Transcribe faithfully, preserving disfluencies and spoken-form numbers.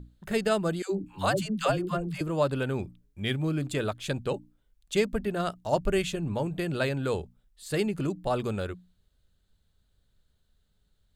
Qaeda మరియు మాజీ Taliban తీవ్రవాదులను నిర్మూలించే లక్ష్యంతో చేపట్టిన ఆపరేషన్ మౌంటైన్ లయన్లో సైనికులు పాల్గొన్నారు.